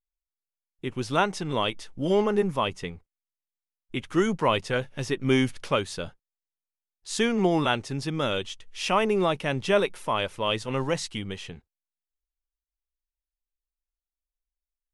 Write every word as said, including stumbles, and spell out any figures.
It was lantern light, warm and inviting. It grew brighter as it moved closer. Soon more lanterns emerged, shining like angelic fireflies on a rescue mission.